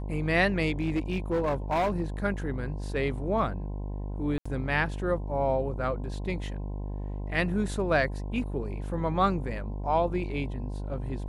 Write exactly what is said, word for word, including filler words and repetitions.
A man may be the equal of all his countrymen save one, who is the master of all without distinction, and who selects equally from among them all the agents of his